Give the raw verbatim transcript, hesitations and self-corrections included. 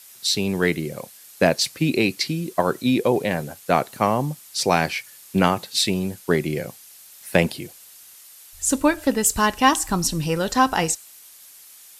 Scene Radio. That's P-A-T-R-E-O-N dot com slash Not Scene Radio. Thank you. Support for this podcast comes from Halo Top Ice.